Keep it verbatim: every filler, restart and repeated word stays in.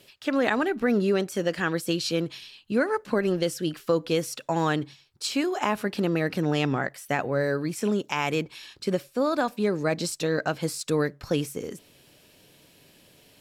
Kimberly, I want to bring you into the conversation. Your reporting this week focused on two African-American landmarks that were recently added to the Philadelphia Register of Historic Places.